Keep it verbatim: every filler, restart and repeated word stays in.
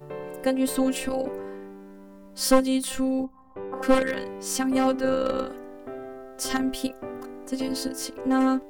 根据诉求设计出客人想要的产品这件事情。那